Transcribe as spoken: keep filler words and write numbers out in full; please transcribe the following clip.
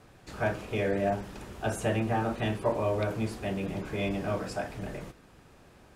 criteria of setting down a plan for oil revenue spending and creating an oversight committee.